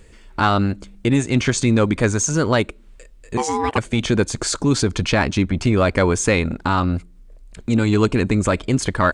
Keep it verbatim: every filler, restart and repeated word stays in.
Um, it is interesting though, because this isn't like, this isn't like a feature that's exclusive to ChatGPT, like I was saying. Um, you know, you're looking at things like Instacart.